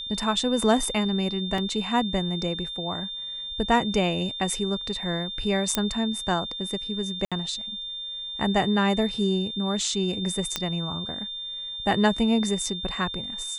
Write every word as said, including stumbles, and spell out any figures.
Natasha was less animated than she had been the day before, but that day, as he looked at her, Pierre sometimes felt as if he was vanishing, and that neither he nor she existed any longer, that nothing existed but happiness,